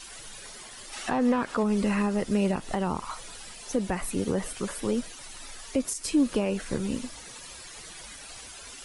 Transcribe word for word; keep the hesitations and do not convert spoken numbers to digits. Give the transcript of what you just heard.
I'm not going to have it made up at all, said Bessie listlessly. It's too gay for me.